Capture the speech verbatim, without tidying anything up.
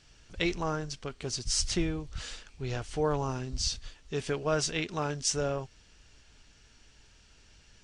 eight lines, but because it's two, we have four lines. If it was eight lines though,